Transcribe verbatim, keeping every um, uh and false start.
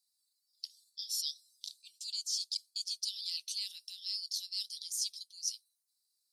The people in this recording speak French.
Enfin, une politique éditoriale claire apparaît au travers des récits proposés.